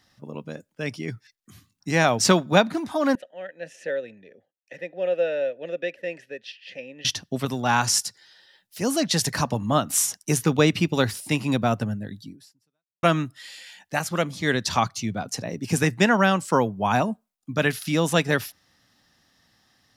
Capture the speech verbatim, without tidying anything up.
a little bit. Thank you. Yeah. So web components aren't necessarily new. I think one of the one of the big things that's changed over the last, feels like just a couple months, is the way people are thinking about them and their use. Um, that's what I'm here to talk to you about today, because they've been around for a while, but it feels like they're